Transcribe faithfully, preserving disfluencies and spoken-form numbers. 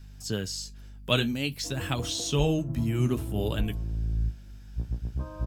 but it makes the house so beautiful and